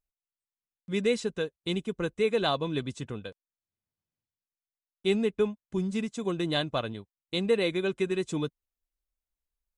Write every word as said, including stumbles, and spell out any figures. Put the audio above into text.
വിദേശത്ത് എനിക്ക് പ്രത്യേക ലാഭം ലഭിച്ചിട്ടുണ്ട്. എന്നിട്ടും പുഞ്ചിരിച്ചുകൊണ്ട് ഞാൻ പറഞ്ഞു, എന്റെ രേഖകൾക്കെതിരെ ചുമ